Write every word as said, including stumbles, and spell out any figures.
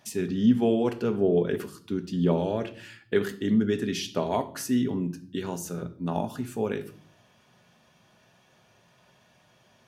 Serie geworden, die einfach durch die Jahre einfach immer wieder ist da war und ich habe sie nach wie vor einfach